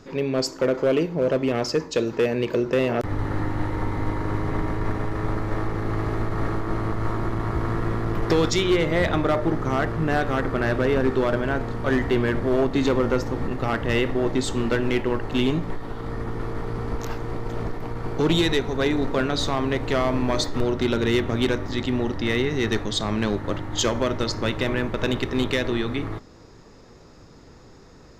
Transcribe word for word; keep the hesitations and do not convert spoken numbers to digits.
इतनी मस्त कड़क वाली। और अब यहाँ से चलते हैं, निकलते हैं यहाँ। तो जी ये है अमरापुर घाट, नया घाट बना है भाई हरिद्वार में ना, अल्टीमेट, बहुत ही ज़बरदस्त घाट है ये, बहुत ही सुंदर, नीट और क्लीन। और ये देखो भाई ऊपर ना सामने क्या मस्त मूर्ति लग रही है, भगीरथ जी की मूर्ति है ये ये देखो सामने ऊपर, ज़बरदस्त भाई। कैमरे में पता नहीं कितनी कैद हुई होगी।